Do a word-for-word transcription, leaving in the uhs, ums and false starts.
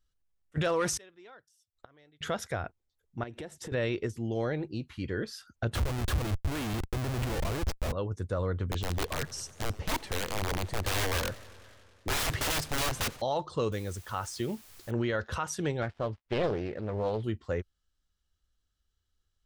For Delaware State of the Arts, I'm Andy Truscott. My guest today is Lauren E. Peters, a twenty twenty-three Individual Artist Fellow with the Delaware Division of the Arts and painter in Wilmington, Delaware. Lauren Peters believes that all clothing is a costume, and we are costuming ourselves daily in the roles we play